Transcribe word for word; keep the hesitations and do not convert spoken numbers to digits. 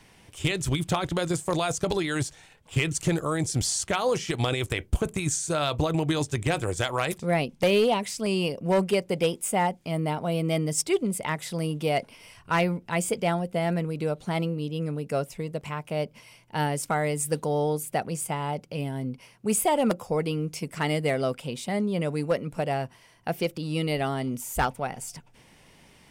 Kids, we've talked about this for the last couple of years. Kids can earn some scholarship money if they put these uh, bloodmobiles together. Is that right? Right. They actually will get the date set in that way, and then the students actually get, I, I sit down with them and we do a planning meeting and we go through the packet uh, as far as the goals that we set, and we set them according to kind of their location. You know, we wouldn't put a, a fifty unit on Southwest.